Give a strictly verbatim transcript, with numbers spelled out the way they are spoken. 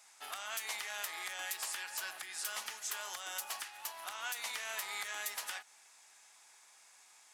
Ай-яй-яй, сердце ты замучила. Ай-яй-яй, так